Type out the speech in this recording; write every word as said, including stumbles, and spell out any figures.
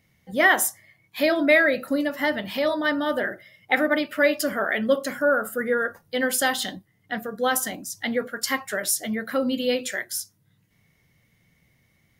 Yes. Hail Mary, Queen of Heaven, hail my mother. Everybody pray to her and look to her for your intercession and for blessings and your protectress and your co-mediatrix.